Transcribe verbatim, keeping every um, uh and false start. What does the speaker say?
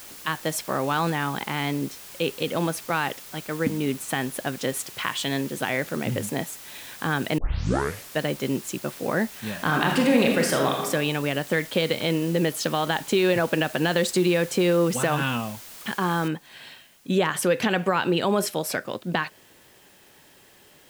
at this for a while now, and it, it almost brought like a renewed sense of just passion and desire for my mm-hmm. business. Um, and that I didn't see before yeah. um, after doing it for so long. So, you know, we had a third kid in the midst of all that too, and opened up another studio too. Wow. So, um, yeah, so it kind of brought me almost full circle back.